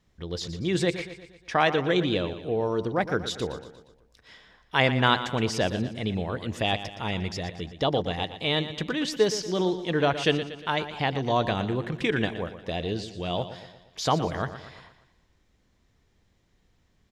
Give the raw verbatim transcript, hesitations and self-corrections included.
To listen to music, try the radio or the record store. I am not twenty-seven anymore. In fact, I am exactly double that. And to produce this little introduction, I had to log on to a computer network. That is, well, somewhere.